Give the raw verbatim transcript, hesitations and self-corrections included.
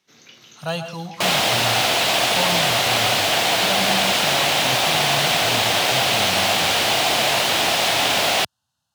रायखौ